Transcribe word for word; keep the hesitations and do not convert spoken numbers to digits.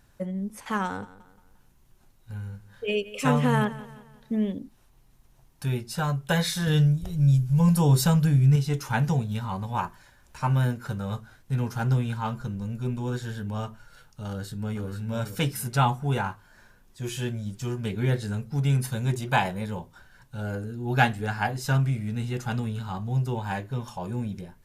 很惨，嗯，可以看像看，嗯，对，像但是你你蒙走相对于那些传统银行的话，他们可能那种传统银行可能更多的是什么，呃，什么有什么 fix 账户呀，就是你就是每个月只能固定存个几百那种，呃，我感觉还相比于那些传统银行，蒙走还更好用一点。